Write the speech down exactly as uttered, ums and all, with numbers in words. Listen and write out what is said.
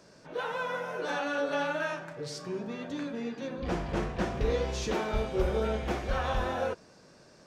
La la la la, Scooby-Dooby-Doo, it's your birthday.